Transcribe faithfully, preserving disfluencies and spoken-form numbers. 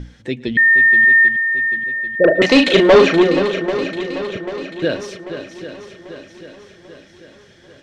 Think that you think that you think that you think that you think that you I think in most most most most most yes yes yes yes yes